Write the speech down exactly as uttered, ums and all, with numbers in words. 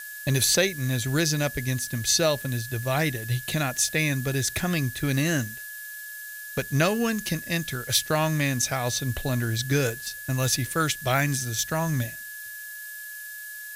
And if Satan has risen up against himself and is divided, he cannot stand, but is coming to an end. But no one can enter a strong man's house and plunder his goods, unless he first binds the strong man.